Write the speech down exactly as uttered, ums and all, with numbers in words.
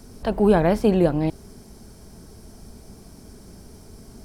แต่กูอยากได้สีเหลืองไง